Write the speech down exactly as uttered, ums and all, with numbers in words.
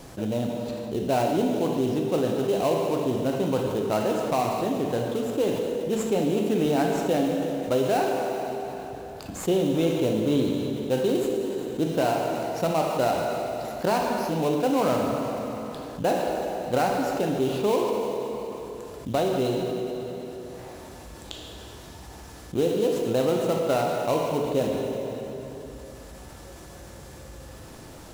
If the input is equivalent to the output is nothing but recorded as constant return to scale. This can easily understand by the same way can be, that is with the some of the graphics ಮೂಲಕ ನೋಡೋಣ. That graphics can be shown by the various levels of the output can.